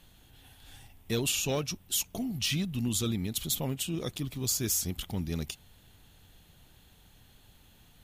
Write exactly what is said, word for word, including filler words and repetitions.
É o sódio escondido nos alimentos, principalmente aquilo que você sempre condena aqui.